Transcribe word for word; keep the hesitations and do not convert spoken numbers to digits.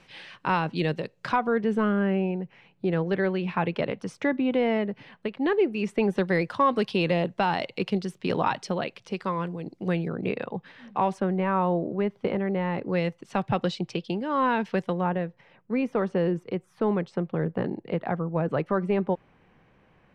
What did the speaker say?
uh, you know, the cover design, you know, literally how to get it distributed. Like none of these things are very complicated, but it can just be a lot to like take on when, when you're new. Also now with the internet, with self-publishing taking off, with a lot of resources, it's so much simpler than it ever was. Like, for example,